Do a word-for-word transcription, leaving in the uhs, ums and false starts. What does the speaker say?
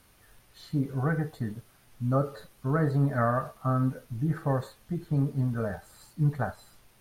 She regretted not raising her hand before speaking in class.